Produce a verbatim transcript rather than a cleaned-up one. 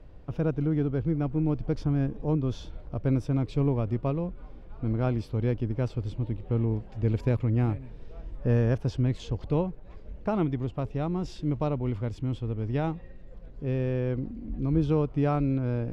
Αφέρατε λίγο για το παιχνίδι, να πούμε ότι παίξαμε όντως απέναντι σε ένα αξιόλογο αντίπαλο με μεγάλη ιστορία και ειδικά στο θεσμό του κυπέλου την τελευταία χρονιά. Ε, έφτασε μέχρι στις οκτώ. Κάναμε την προσπάθειά μας. Είμαι πάρα πολύ ευχαριστημένος από τα παιδιά. Ε, νομίζω ότι αν ε,